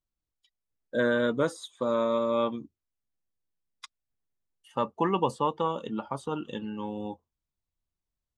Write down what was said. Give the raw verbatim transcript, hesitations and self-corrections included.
آه بس ف فبكل بساطة اللي حصل إنه